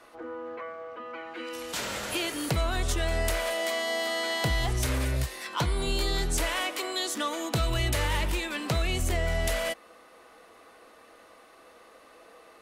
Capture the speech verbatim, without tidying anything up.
Hidden fortress, I'm the attack and there's no going back. Hearing voices.